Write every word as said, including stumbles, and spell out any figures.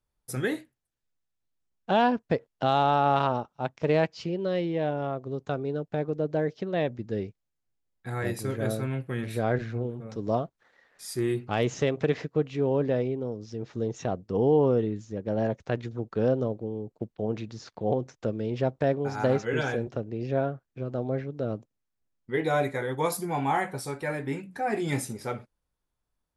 também? É, pe- a, a creatina e a glutamina eu pego da Dark Lab daí. Ah, esse Pego eu, esse eu já, não conheço. já Não vou junto falar. lá. Sei. Aí sempre fico de olho aí nos influenciadores e a galera que tá divulgando algum cupom de desconto também já pega uns Ah, dez por verdade. cento ali, já, já dá uma ajudada. Verdade, cara. Eu gosto de uma marca, só que ela é bem carinha, assim, sabe?